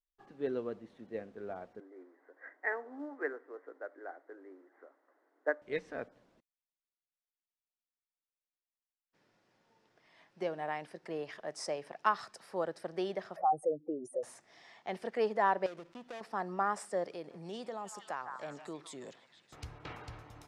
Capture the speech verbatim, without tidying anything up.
Wat willen we die studenten laten lezen? En hoe willen we ze dat laten lezen? Dat is het. Deonarijn verkreeg het cijfer acht voor het verdedigen van zijn thesis en verkreeg daarbij de titel van Master in Nederlandse taal en cultuur.